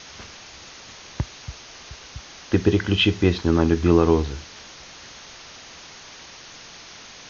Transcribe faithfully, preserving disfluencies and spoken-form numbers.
ты переключи песню на любила розы